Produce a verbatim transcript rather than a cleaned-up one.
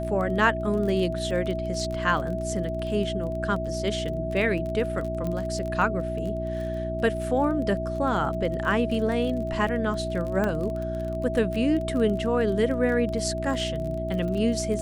therefore not only exerted his talents in occasional composition very different from lexicography, but formed a club in Ivy Lane, Paternoster Row, with a view to enjoy literary discussion and amuse his